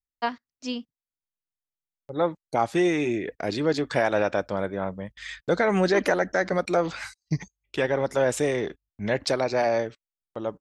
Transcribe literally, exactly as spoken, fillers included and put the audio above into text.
जी। मतलब काफी अजीब अजीब ख्याल आ जाता है तुम्हारे दिमाग में। तो खैर मुझे क्या लगता है कि मतलब कि अगर मतलब ऐसे नेट चला जाए, मतलब